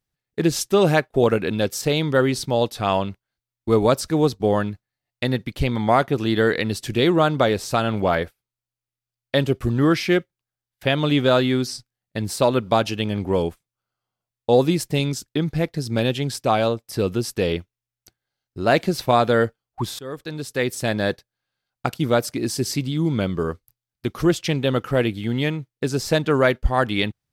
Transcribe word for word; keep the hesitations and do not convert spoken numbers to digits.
It is still headquartered in that same very small town where Watzke was born, and it became a market leader and is today run by a son and wife. Entrepreneurship, family values, and solid budgeting and growth. All these things impact his managing style till this day. Like his father, who served in the state senate, Aki Watzke is a C D U member. The Christian Democratic Union is a center-right party and